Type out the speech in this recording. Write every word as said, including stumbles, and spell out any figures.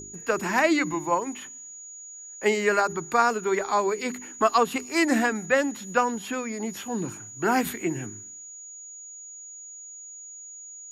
dat hij je bewoont en je je laat bepalen door je oude ik. Maar als je in hem bent, dan zul je niet zondigen. Blijf in hem.